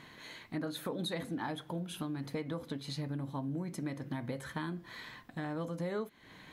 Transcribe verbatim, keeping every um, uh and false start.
En dat is voor ons echt een uitkomst, want mijn twee dochtertjes hebben nogal moeite met het naar bed gaan. Uh, we hadden het heel